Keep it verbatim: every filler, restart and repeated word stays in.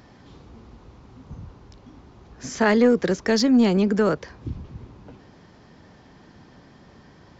салют расскажи мне анекдот